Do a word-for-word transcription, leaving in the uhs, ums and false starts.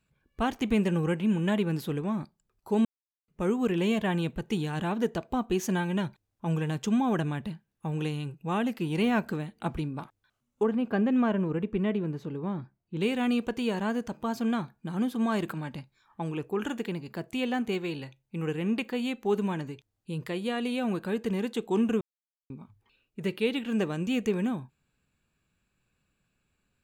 பார்த்திபேந்திரன் உரடி முன்னாடி வந்து சொல்லுவான், கோம பழுவூர் இளையராணியை பற்றி யாராவது தப்பாக பேசுனாங்கன்னா அவங்கள நான் சும்மா விட மாட்டேன், அவங்கள என் வாளுக்கு இரையாக்குவேன் அப்படின்பா. உடனே கந்தன்மாறன் உரடி பின்னாடி வந்து சொல்லுவான், இளையராணியை பற்றி யாராவது தப்பாக சொன்னால் நானும் சும்மா இருக்க மாட்டேன், அவங்கள கொல்றதுக்கு எனக்கு கத்தியெல்லாம் தேவையில்லை, என்னோட ரெண்டு கையே போதுமானது, என் கையாலேயே அவங்க கழுத்தை நெரிச்சு கொன்றுவேன். இதை கேட்டுக்கிட்டு இருந்த வந்தியத்தேவனோ